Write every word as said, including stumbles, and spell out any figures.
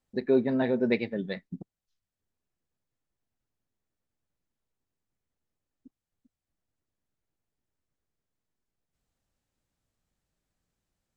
যে কেউ একজন না কেউ তো দেখে ফেলবে।